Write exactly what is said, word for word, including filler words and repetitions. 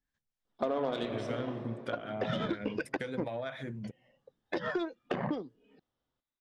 حرام عليك يعني الصراحة. فاهم انت، آه، بتتكلم مع واحد